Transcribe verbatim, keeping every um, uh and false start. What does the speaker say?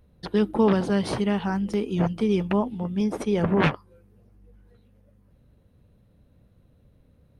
byitezwe ko bazashyira hanze iyo ndirimbo mu minsi ya vuba